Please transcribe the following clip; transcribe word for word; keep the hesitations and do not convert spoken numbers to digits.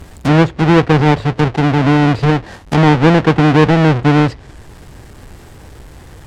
Només podia casar-se per conveniència amb alguna que tinguera més diners.